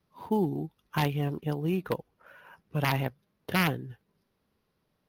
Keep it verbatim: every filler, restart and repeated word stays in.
who I am illegal, but I have done